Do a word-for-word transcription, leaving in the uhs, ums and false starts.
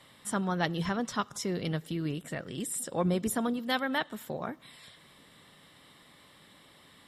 someone that you haven't talked to in a few weeks at least, or maybe someone you've never met before.